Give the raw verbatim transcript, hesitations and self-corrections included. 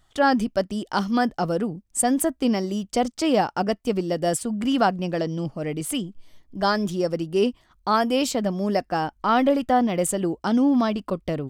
ರಾಷ್ಟ್ರಾಧಿಪತಿ ಅಹ್ಮದ್ ಅವರು ಸಂಸತ್ತಿನಲ್ಲಿ ಚರ್ಚೆಯ ಅಗತ್ಯವಿಲ್ಲದ ಸುಗ್ರೀವಾಜ್ಞೆಗಳನ್ನು ಹೊರಡಿಸಿ, ಗಾಂಧಿಯವರಿಗೆ ಆದೇಶದ ಮೂಲಕ ಆಡಳಿತ ನಡೆಸಲು ಅನುವು ಮಾಡಿಕೊಟ್ಟರು.